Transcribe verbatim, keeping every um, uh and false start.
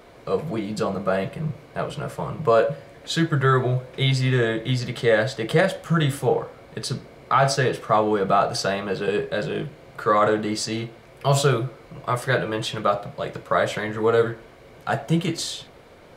of weeds on the bank, and that was no fun. But super durable, easy to easy to cast. It casts pretty far. It's a I'd say it's probably about the same as a as a Curado D C. Also, I forgot to mention about the, like the price range or whatever. I think it's